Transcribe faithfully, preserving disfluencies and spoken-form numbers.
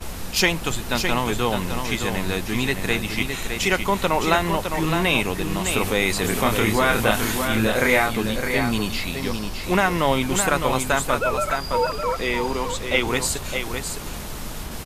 centosettantanove donne uccise nel duemilatredici ci raccontano l'anno più nero del nostro paese per quanto riguarda il reato di femminicidio. Un anno illustrato alla stampa dalla stampa Eures